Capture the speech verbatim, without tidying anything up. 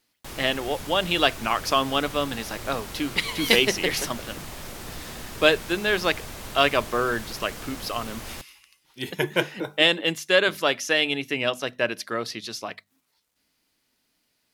And w- one, he like knocks on one of them, and he's like, "Oh, too too facey or something." But then there's like like a bird just like poops on him. Yeah. And instead of like saying anything else like that, it's gross. He's just like,